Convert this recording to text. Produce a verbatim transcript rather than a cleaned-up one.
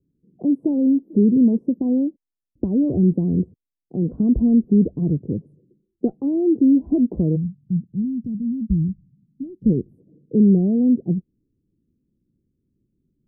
and selling food emulsifier, bioenzymes, and compound food additives. The R and D headquarters of M W B locates in Maryland.